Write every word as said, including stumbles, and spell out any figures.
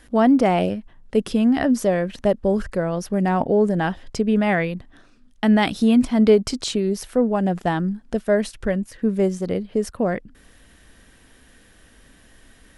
One day, the king observed that both girls were now old enough to be married, and that he intended to choose for one of them the first prince who visited his court.